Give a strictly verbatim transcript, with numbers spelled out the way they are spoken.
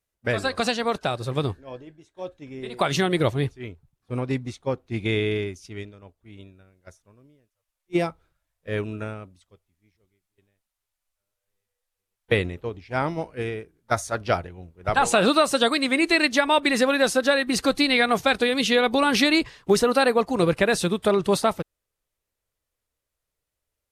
Cosa, cosa ci hai portato, Salvatore? No, dei biscotti che... Vieni qua, vicino al microfono. Sì, sono dei biscotti che si vendono qui in gastronomia. È un biscottificio che viene veneto, diciamo, e da assaggiare comunque. Da, da assaggiare, tutto da assaggiare. Quindi venite in Regia Mobile se volete assaggiare i biscottini che hanno offerto gli amici della Boulangerie. Vuoi salutare qualcuno? Perché adesso tutto il tuo staff...